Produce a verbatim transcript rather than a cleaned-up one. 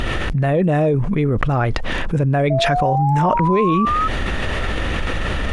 "No, no," we replied, with a knowing chuckle, "not we."